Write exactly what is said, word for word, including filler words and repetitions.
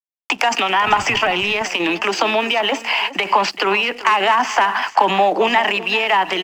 no nada más israelíes, sino incluso mundiales, de construir a Gaza como una riviera del